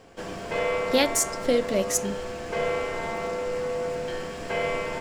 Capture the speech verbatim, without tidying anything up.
Jetzt Phil Braxton.